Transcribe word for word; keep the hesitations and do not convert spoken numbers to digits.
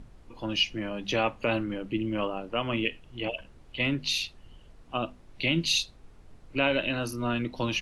konuşmuyor, cevap vermiyor, bilmiyorlardı ama ya, ya genç a- gençler en azından hani konuş